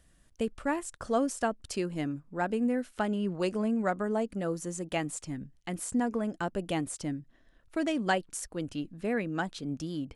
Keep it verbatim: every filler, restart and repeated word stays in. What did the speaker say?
They pressed close up to him, rubbing their funny, wiggling rubber-like noses against him and snuggling up against him, for they liked Squinty very much indeed.